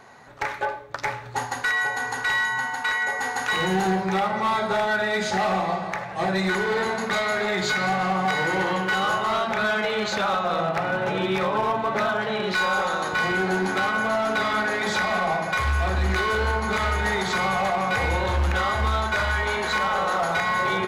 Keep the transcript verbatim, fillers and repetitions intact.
ओम नमः गणेशाय हरि ओम गणेशाय ओम नमः गणेशाय हरि ओम गणेशाय ओम नमः गणेशाय हरि ओम गणेशाय ओम नमः गणेशाय